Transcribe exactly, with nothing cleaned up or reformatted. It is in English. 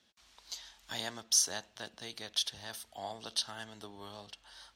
I am upset that they get to have all the time in the world,